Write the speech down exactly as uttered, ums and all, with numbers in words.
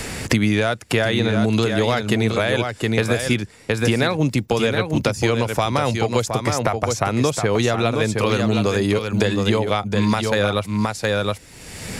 actividad que hay en el mundo del yoga aquí en Israel. Es decir, ¿tiene algún tipo de reputación o fama? Un poco esto que está pasando. ¿Se oye hablar dentro del mundo del yoga más allá de las